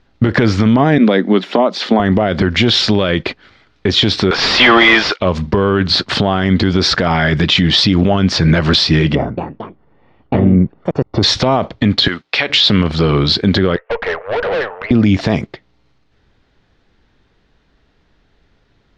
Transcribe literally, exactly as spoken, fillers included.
Because the mind, like with thoughts flying by, they're just like, it's just a series of birds flying through the sky that you see once and never see again. And to stop and to catch some of those and to go like, okay, what do I really think?